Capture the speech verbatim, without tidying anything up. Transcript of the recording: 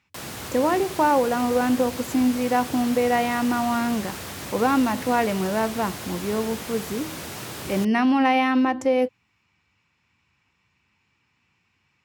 Tewali kwawula mu bantu okusinziira ku mbeera y'amawanga oba amatwale mwe bava mu by'obufuzi, ennamula y'amateeka